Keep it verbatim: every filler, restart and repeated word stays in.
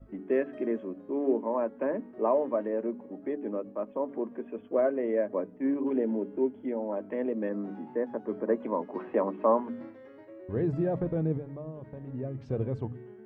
les tests que les autos auront atteints, là, on va les regrouper d'une autre façon pour que ce soit les voitures ou les motos qui ont atteint les mêmes vitesses à peu près qui vont courser ensemble. Race D F est un événement familial qui s'adresse aux